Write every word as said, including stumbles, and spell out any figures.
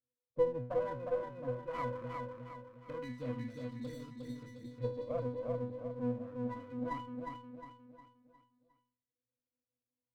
thirty-seven